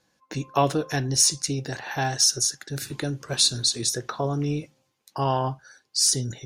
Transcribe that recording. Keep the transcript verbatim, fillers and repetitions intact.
The other ethnicity that has a significant presence in the colony are Sindhi.